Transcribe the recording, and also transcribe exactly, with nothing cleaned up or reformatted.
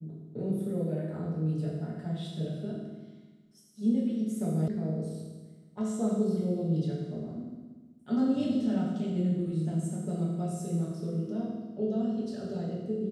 unsuru olarak algılayacaklar karşı tarafı. Yine bir iç savaş, kaos. Asla huzur olamayacak falan. Ama niye bir taraf kendini bu yüzden saklamak, bastırmak zorunda? O da hiç adaletli değil.